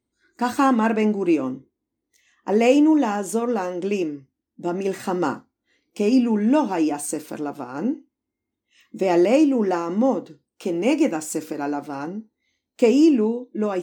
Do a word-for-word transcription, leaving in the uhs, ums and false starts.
ככה אמר בן גוריון. עלינו לעזור לאנגלים במלחמה, כאילו לא היה ספר לבן, ועלינו לעמוד כנגד הספר הלבן, כאילו לא